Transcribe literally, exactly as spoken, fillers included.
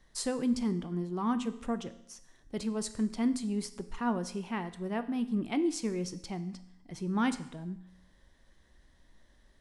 so intent on his larger projects that he was content to use the powers he had without making any serious attempt, as he might have done,